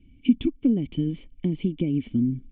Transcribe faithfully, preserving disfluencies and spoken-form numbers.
She took the letters as he gave them.